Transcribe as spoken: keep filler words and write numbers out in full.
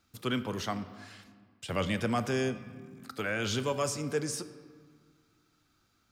w którym poruszam przeważnie tematy, które żywo Was interesują.